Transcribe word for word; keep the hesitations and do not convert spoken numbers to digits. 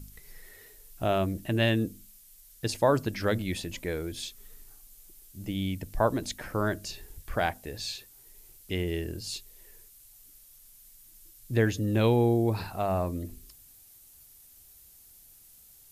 Um, and then as far as the drug usage goes, the department's current practice is there's no um,